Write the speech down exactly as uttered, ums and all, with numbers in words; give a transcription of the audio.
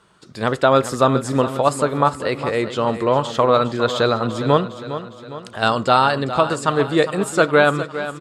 Den habe ich damals zusammen mit Simon Forster gemacht, aka Jean Blanc. Shoutout an dieser Stelle an Simon. Äh, und da in dem Contest haben wir via Instagram